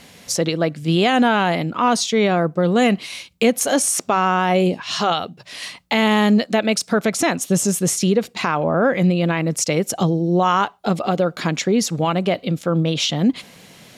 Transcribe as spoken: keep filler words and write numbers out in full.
city like Vienna and Austria or Berlin, it's a spy hub. And that makes perfect sense. This is the seat of power in the United States. A lot of other countries want to get information.